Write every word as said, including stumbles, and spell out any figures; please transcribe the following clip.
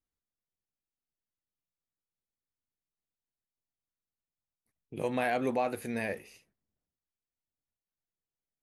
اللي هم هيقابلوا بعض في النهائي.